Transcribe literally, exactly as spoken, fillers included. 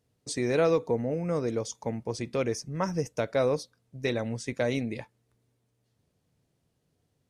Es considerado como uno de los compositores más destacados de la música india.